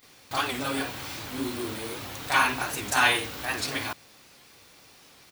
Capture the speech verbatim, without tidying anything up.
ตอนนี้เรายังอยู่อยู่ในการตัดสินใจนั่นใช่ไหมครับ